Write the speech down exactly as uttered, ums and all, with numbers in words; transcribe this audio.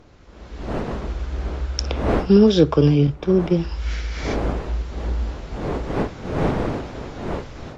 музыку на ютубе